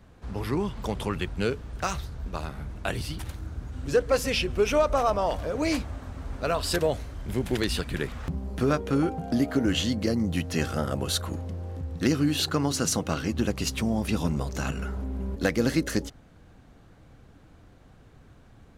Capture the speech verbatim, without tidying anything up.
Bonjour, contrôle des pneus. Ah, bah, allez-y. Vous êtes passé chez Peugeot apparemment. Euh, oui. Alors c'est bon, vous pouvez circuler. Peu à peu, l'écologie gagne du terrain à Moscou. Les Russes commencent à s'emparer de la question environnementale. La galerie traite